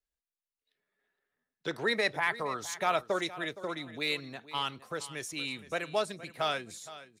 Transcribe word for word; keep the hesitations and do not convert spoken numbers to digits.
The Green Bay Packers got a thirty-three to thirty win on Christmas Eve, but it wasn't because